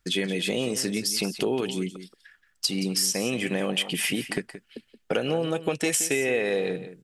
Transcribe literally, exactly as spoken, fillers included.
de emergência, de extintor, de, de incêndio, né, onde que fica, para não, não acontecer